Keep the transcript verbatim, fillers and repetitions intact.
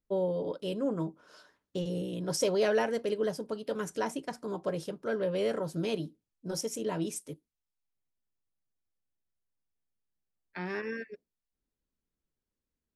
en uno. Eh, no sé, voy a hablar de películas un poquito más clásicas, como por ejemplo El bebé de Rosemary. No sé si la viste. Ah,